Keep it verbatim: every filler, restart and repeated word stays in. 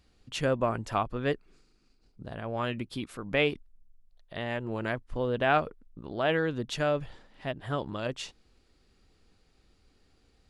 chub on top of it that I wanted to keep for bait. And when I pulled it out, the letter, the chub hadn't helped much.